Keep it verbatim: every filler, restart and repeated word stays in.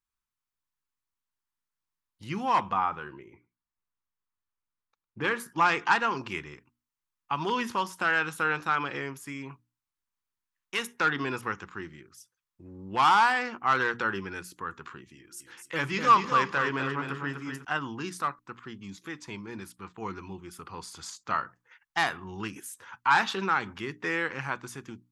You all bother me. There's like, I don't get it. A movie's supposed to start at a certain time on A M C. It's thirty minutes worth of previews. Why are there thirty minutes worth of previews? If you're going to play thirty minutes worth of previews, at least start the previews fifteen minutes before the movie is supposed to start. At least. I should not get there and have to sit through